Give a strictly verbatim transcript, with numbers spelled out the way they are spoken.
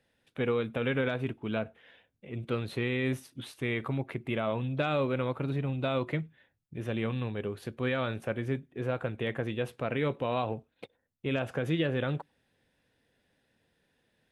pero el tablero era circular. Entonces, usted como que tiraba un dado, bueno, no me acuerdo si era un dado o qué, le salía un número. Usted podía avanzar ese, esa cantidad de casillas para arriba o para abajo. Y las casillas eran